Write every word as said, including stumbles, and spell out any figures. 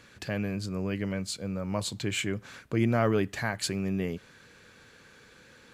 tendons and the ligaments and the muscle tissue, but you're not really taxing the knee.